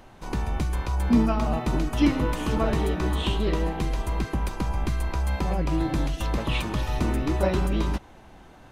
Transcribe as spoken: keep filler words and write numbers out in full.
На пути своей мечте молись, почувствуй и пойми.